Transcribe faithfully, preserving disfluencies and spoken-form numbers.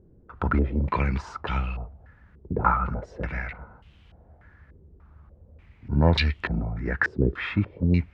Poběžím kolem skal, dál na sever. Neřeknu, jak jsme všichni